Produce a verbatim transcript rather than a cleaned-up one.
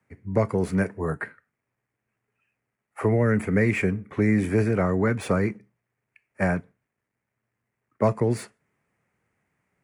Buckles Network. For more information, please visit our website at buckles